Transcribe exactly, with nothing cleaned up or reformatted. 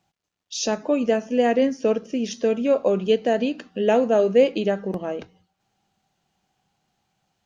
Sako idazlearen zortzi istorio horietarik lau daude irakurgai.